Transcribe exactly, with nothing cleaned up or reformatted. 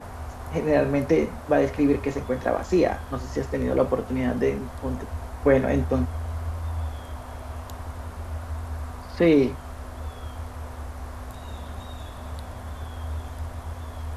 generalmente va a describir que se encuentra vacía. No sé si has tenido la oportunidad de... Bueno, entonces... Sí.